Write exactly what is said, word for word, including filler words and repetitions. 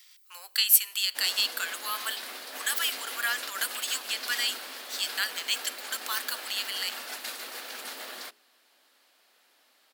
மூக்கை சிந்திய கையை கழுவாமல் உணவை ஒருவரால் தொட முடியும் என்பதை என்னால் நினைத்து கூட பார்க்க முடியவில்லை.